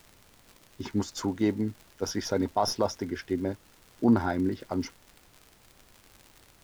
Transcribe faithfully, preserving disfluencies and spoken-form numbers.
Ich muss zugeben, dass ich seine basslastige Stimme unheimlich anspricht.